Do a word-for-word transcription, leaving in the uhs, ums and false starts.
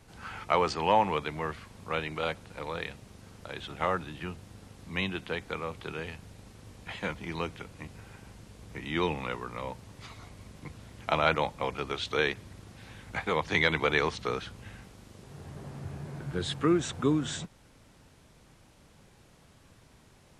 I was alone with him. We're riding back to L A, and I said, Howard, did you mean to take that off today? And he looked at me. You'll never know. And I don't know to this day. I don't think anybody else does. The Spruce Goose